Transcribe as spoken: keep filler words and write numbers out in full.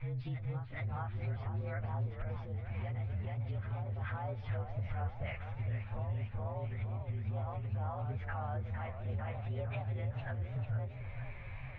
Chief Incident Officers who hear about this person and yet give one of the highest hopes and prospects. Bold and enthusiastic resolve is caused by the evidence of this